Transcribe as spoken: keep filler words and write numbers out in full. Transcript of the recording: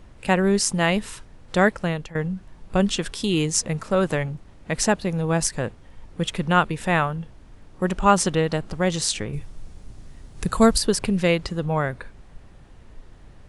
Caderousse knife, dark lantern, bunch of keys, and clothing, excepting the waistcoat, which could not be found, were deposited at the registry. The corpse was conveyed to the morgue.